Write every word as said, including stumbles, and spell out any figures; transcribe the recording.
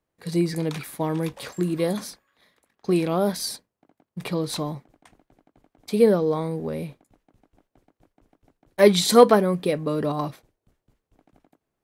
Because he's gonna be Farmer Cletus. Cletus. And kill us all. Taking it a long way. I just hope I don't get mowed off.